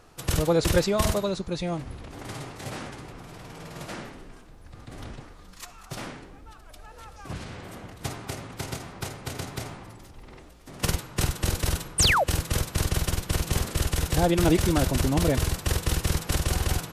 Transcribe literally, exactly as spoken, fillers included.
Juego de supresión, juego de supresión. Ah, viene una víctima con tu nombre.